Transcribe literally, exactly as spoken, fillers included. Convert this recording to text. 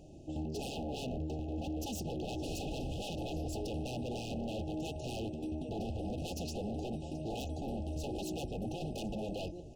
ที่สิบหกล้านประชากรห้าร้อยหกสิบเจ็ดตามเวลาในประเทศไทยโดยมีผมนภัส เฉลิมพลและคุณสวัสดิ์สุภาพผมร่วมกันดำเนินราย